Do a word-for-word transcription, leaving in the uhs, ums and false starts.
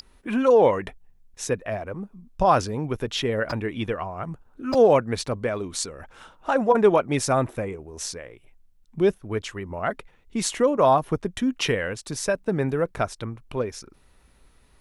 "Lord," said Adam, pausing with a chair under either arm. "Lord, Mister Bellew, sir, I wonder what Miss Anthea will say." With which remark he strode off with the two chairs to set them in their accustomed places.